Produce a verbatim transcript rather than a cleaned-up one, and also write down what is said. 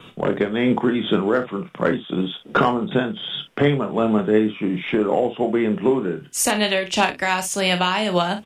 like an increase in reference prices, common sense payment limitations should also be included. Senator Chuck Grassley of Iowa